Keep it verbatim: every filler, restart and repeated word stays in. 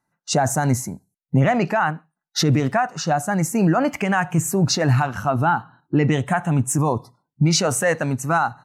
שעשה ניסים. נראה מכאן שברכת שעשה ניסים לא נתקנה כסוג של הרחבה לברכת המצוות. מי שעושה את המצווה